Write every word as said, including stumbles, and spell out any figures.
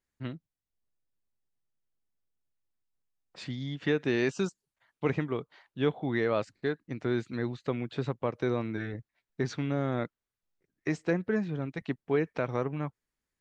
Ujú. Sí, fíjate, eso es, por ejemplo, yo jugué básquet, entonces me gusta mucho esa parte donde es una, está impresionante que puede tardar una